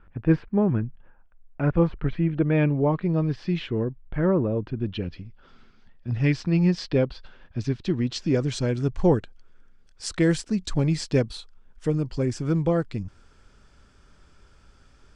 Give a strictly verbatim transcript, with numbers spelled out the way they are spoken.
At this moment Athos perceived a man walking on the seashore parallel to the jetty, and hastening his steps as if to reach the other side of the port, scarcely twenty steps from the place of embarking.